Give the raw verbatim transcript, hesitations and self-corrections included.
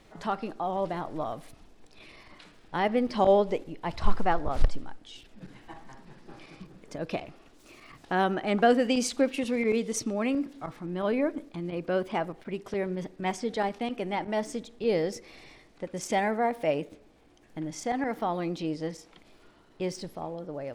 talking all about love. I've been told that you, I talk about love too much. It's okay. Um, and both of these scriptures we read this morning are familiar, and they both have a pretty clear mes- message, I think, and that message is that the center of our faith and the center of following Jesus is to follow the way of